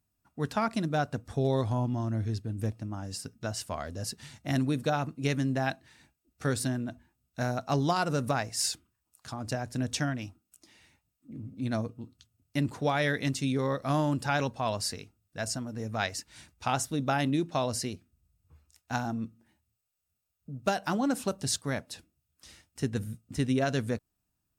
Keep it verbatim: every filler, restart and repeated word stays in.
We're talking about the poor homeowner who's been victimized thus far. That's, and we've got, given that person uh, a lot of advice. Contact an attorney. You know, inquire into your own title policy. That's some of the advice. Possibly buy a new policy. Um, but I want to flip the script to the to the other victim.